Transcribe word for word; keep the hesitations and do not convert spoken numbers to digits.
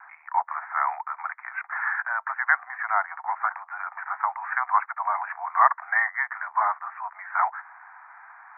e Operação Marquês. A presidente missionária do Conselho de Administração do Centro Hospitalar Lisboa Norte nega gravar da sua demissão.